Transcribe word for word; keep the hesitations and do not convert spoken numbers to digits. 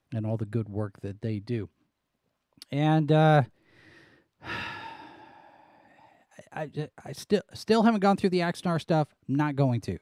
and all the good work that they do. And uh, I, I, I still still haven't gone through the Axanar stuff. I'm not going to.